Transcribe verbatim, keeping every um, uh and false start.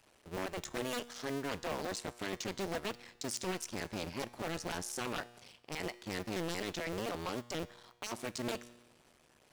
More than twenty-eight hundred dollars for furniture delivered to Stewart's campaign headquarters last summer. And campaign manager Neil Moncton offered to make